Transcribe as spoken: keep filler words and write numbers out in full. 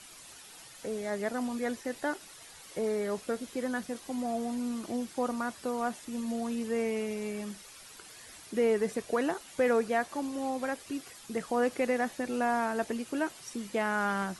eh, a Guerra Mundial Z, eh, o creo que quieren hacer como un, un formato así muy de, de, de secuela, pero ya como Brad Pitt dejó de querer hacer la, la película, sí ya